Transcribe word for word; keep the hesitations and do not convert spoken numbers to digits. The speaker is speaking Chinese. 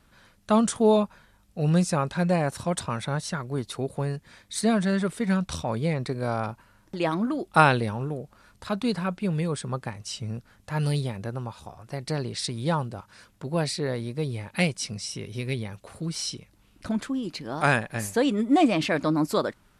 当初我们想他在草场上下跪求婚，实际上他是非常讨厌这个梁禄啊，梁禄，他对他并没有什么感情，他能演得那么好，在这里是一样的，不过是一个演爱情戏，一个演哭戏，同出一辙。哎哎，所以那件事都能做得